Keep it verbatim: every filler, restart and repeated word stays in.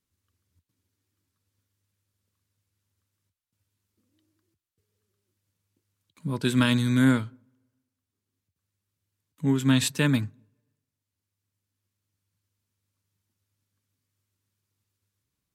Wat is mijn humeur? Hoe is mijn stemming?